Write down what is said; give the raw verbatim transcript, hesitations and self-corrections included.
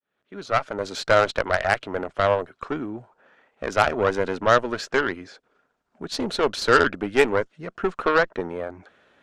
He was often as astonished at my acumen in following a clue as I was at his marvelous theories, which seemed so absurd to begin with, yet proved correct in the end.